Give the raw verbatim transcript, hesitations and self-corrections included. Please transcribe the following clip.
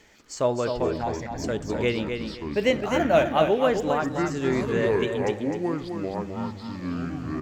solo, solo podcast episodes we're getting. getting. But then, I don't know, I've always liked to do the, the indie.